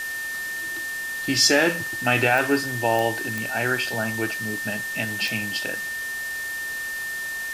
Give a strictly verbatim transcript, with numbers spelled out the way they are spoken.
He said, "My dad was involved in the Irish language movement and changed it".